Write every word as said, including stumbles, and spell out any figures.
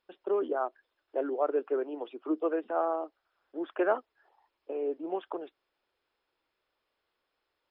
nuestro y, a, y al lugar del que venimos. Y fruto de esa búsqueda, eh, dimos con